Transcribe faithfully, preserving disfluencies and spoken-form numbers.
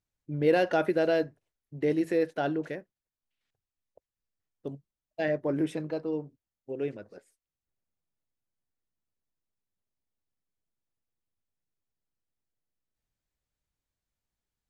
मेरा काफी ज्यादा दिल्ली से ताल्लुक है, तो पता है पॉल्यूशन का तो बोलो ही मत बस।